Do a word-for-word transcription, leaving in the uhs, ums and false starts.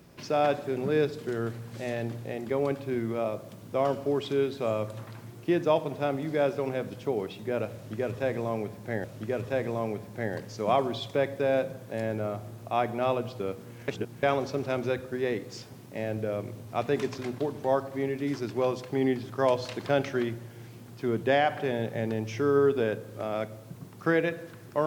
decide to enlist or and and go into uh, the armed forces, uh, kids, oftentimes you guys don't have the choice. You gotta you gotta tag along with the parent. You gotta tag along with the parents. So I respect that, and uh, I acknowledge the challenge sometimes that creates. And um, I think it's important for our communities as well as communities across the country to adapt and, and ensure that uh, credit